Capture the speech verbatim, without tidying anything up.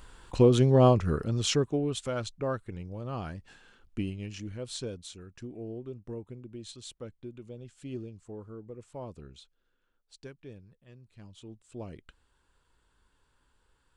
closing round her, and the circle was fast darkening when I, being, as you have said, sir, too old and broken to be suspected of any feeling for her but a father's, stepped in and counselled flight.